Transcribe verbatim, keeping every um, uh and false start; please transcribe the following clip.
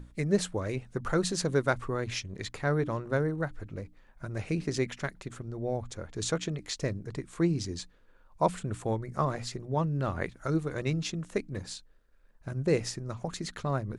In this way, the process of evaporation is carried on very rapidly, and the heat is extracted from the water to such an extent that it freezes, often forming ice in one night over an inch in thickness, and this in the hottest climate